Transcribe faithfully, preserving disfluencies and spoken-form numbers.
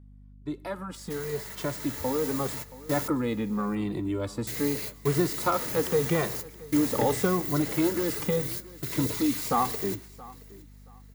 The ever-serious Chesty Puller, the most decorated Marine in U S history, was as tough as they get. He was also, when it came to his kids, a complete softie.